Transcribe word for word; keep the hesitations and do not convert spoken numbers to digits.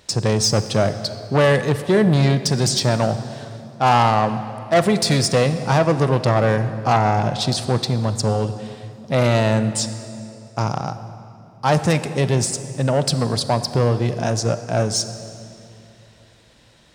today's subject, where if you're new to this channel, um, every Tuesday, I have a little daughter, uh, she's fourteen months old, and uh, I think it is an ultimate responsibility as a, as